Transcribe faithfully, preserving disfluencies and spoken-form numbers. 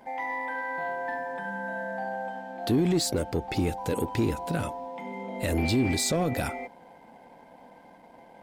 Du lyssnar på Peter och Petra, en julsaga.